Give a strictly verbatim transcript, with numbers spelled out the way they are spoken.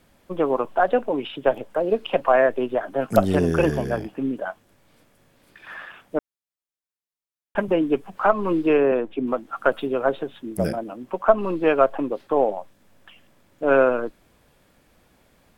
적으로 따져보기 시작했다 이렇게 봐야 되지 않을까 저는 예. 그런 생각이 듭니다. 그런데 이제 북한 문제 지금 아까 지적하셨습니다만 네. 북한 문제 같은 것도 어,